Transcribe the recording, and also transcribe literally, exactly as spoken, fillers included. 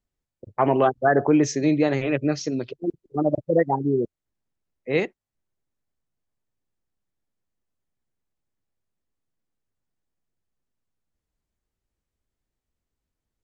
سبحان الله، بعد كل السنين دي انا هنا في نفس المكان وانا بتفرج عليه. ايه.